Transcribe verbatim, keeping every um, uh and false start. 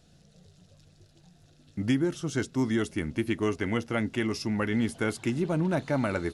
Diversos estudios científicos demuestran que los submarinistas que llevan una cámara de